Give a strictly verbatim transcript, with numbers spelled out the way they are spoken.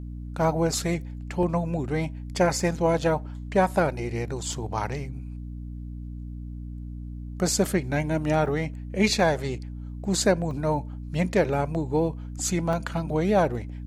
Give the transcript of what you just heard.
ကာကွယ်ဆေးထိုးနှုန်းမှုတွင်ကျဆင်းသွားကြောင်းပြသနေတယ်လို့ဆိုပါတယ်။ Pacific နိုင်ငံများတွင် H I V ကူးစက်မှုနှုန်းမြင့်တက်လာမှုကိုစီမံခန့်ခွဲရတွင်